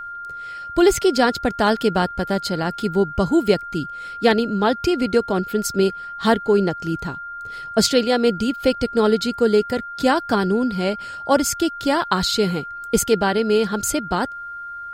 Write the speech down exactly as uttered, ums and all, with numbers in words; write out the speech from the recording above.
Police की जांच पड़ताल के बाद पता चला कि वो बहु व्यक्ति यानी मल्टी वीडियो कॉन्फ्रेंस में हर कोई नकली था। ऑस्ट्रेलिया में डीप फेक टेक्नोलॉजी को लेकर क्या कानून है और इसके क्या आशय हैं, इसके बारे में हमसे बात